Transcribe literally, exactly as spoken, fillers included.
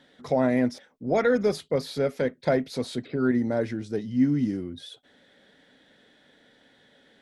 clients. What are the specific types of security measures that you use?